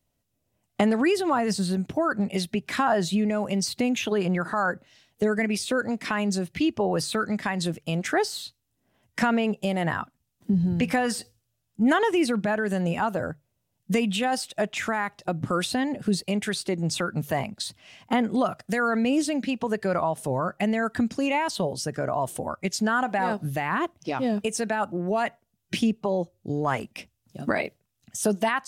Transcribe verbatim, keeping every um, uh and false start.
And the reason why this is important is because you know instinctually in your heart, there are going to be certain kinds of people with certain kinds of interests coming in and out. Mm-hmm. Because none of these are better than the other. They just attract a person who's interested in certain things. And look, there are amazing people that go to all four, and there are complete assholes that go to all four. It's not about yeah. that. Yeah. yeah. It's about what people like. Yep. Right. So that's